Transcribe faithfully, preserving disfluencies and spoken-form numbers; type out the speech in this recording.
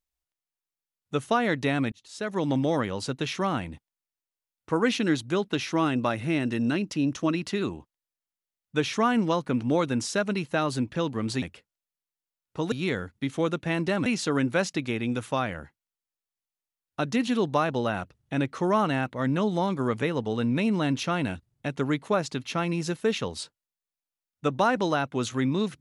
The fire damaged several memorials at the shrine. Parishioners built the shrine by hand in nineteen twenty-two. The shrine welcomed more than seventy thousand pilgrims a year. A year before the pandemic, police are investigating the fire. A digital Bible app and a Quran app are no longer available in mainland China, at the request of Chinese officials. The Bible app was removed